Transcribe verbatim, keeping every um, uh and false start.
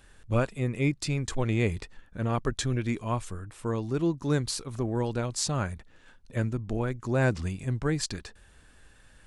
But in eighteen twenty-eight, an opportunity offered for a little glimpse of the world outside, and the boy gladly embraced it.